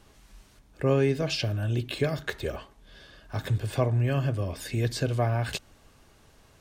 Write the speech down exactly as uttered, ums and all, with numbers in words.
Roedd Osian yn licio actio ac yn perfformio hefo theatr fach.